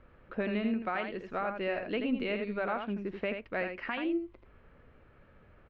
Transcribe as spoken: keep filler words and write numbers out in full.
können, weil es war der legendäre Überraschungseffekt, weil kein